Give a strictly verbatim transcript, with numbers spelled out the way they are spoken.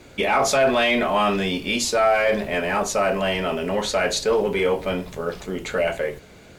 The outside lane on the east side and the outside lane on the north side still will be open for through traffic.